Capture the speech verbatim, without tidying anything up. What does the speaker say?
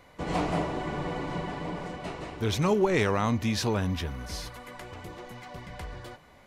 There's no way around diesel engines.